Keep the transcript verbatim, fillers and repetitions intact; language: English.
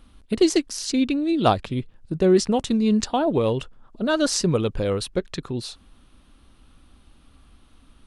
It is exceedingly likely that there is not in the entire world another similar pair of spectacles.